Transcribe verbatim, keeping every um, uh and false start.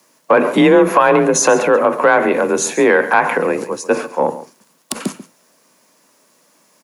But even finding the center of gravity of the sphere accurately was difficult.